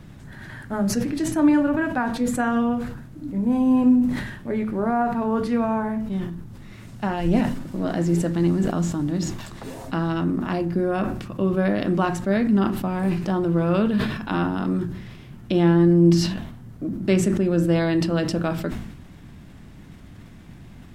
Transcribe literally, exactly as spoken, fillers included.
Um, so if you could just tell me a little bit about yourself, your name, where you grew up, how old you are. Yeah. Uh, yeah. Well, as you said, my name is Elle Saunders. Um, I grew up over in Blacksburg, not far down the road, um, and basically was there until I took off for